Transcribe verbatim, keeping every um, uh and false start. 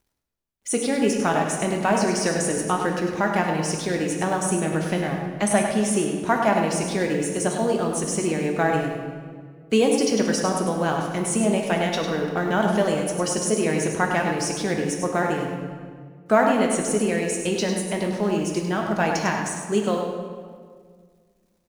Securities products and advisory services offered through Park Avenue Securities L L C, member FINRA, S I P C. Park Avenue Securities is a wholly owned subsidiary of Guardian. The Institute of Responsible Wealth and C N A Financial Group are not affiliates or subsidiaries of Park Avenue Securities or Guardian. Guardian, its subsidiaries, agents, and employees do not provide tax, legal,